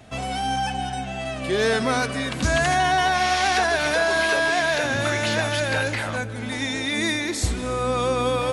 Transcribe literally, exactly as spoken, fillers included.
Και μα τι θες να κλείσω.